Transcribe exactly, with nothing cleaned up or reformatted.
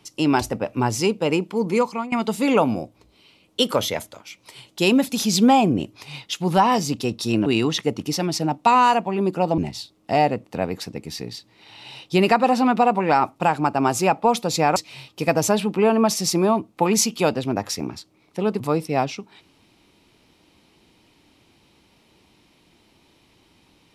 Είμαστε μαζί περίπου δύο χρόνια με το φίλο μου. είκοσι αυτός. Και είμαι ευτυχισμένη. Σπουδάζει και εκείνο. Του ιού συγκατοικήσαμε σε ένα πάρα πολύ μικρό δομές. Έρε, τι τραβήξατε κι εσείς. Γενικά περάσαμε πάρα πολλά πράγματα μαζί, απόσταση, αρρώστια και καταστάσεις που πλέον είμαστε σε σημείο πολύ οικειότητας μεταξύ μας. Θέλω τη βοήθειά σου.